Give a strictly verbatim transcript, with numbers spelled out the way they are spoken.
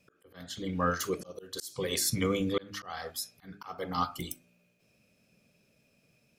It eventually merged with other displaced New England tribes and Abenaki.